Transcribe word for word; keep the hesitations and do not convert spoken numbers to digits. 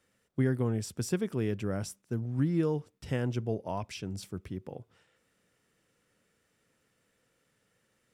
We are going to specifically address the real, tangible options for people.